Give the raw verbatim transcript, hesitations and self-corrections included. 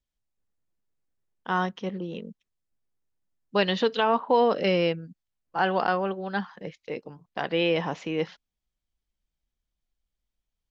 Ah, qué lindo. Bueno, yo trabajo, eh, algo, hago algunas este, como tareas así de